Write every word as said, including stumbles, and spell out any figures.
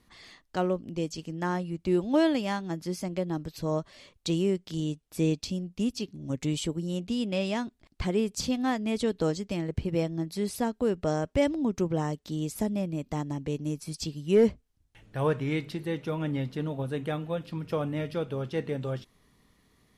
Kalop de jig na yu tu ngol ya nga zu sanga na bu jiyu gi je tin di jig ngo ju shu yin di ne yang thari chinga ne jo do ji den le phe be nga zu sa gui ba pem ngu ju la gi sa ne ne da na be ne zu jig yu da wa de chi de jong ne jin no go ze gyang gon chum cho ne jo do je den do